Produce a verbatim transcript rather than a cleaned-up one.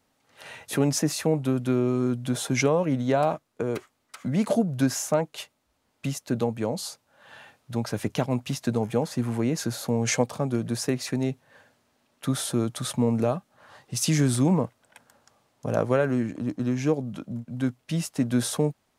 Sur une session de, de, de ce genre, il y a euh, huit groupes de cinq pistes d'ambiance. Donc ça fait quarante pistes d'ambiance. Et vous voyez, ce sont, je suis en train de, de sélectionner tout ce, tout ce monde-là. Et si je zoome, voilà, voilà le, le, le genre de, de pistes et de sons